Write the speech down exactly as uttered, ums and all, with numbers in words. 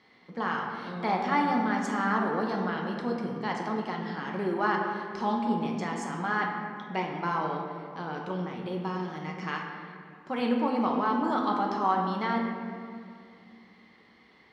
หรือเปล่าแต่ถ้ายังมาช้าหรือว่ายังมาไม่ทั่วถึงก็อาจจะต้องมีการหารือว่าท้องถิ่นเนี่ยจะสามารถแบ่งเบาตรงไหนได้บ้างนะคะพลเอกอนุพงศ์ยังบอกว่าเมื่ออปทมีหน้า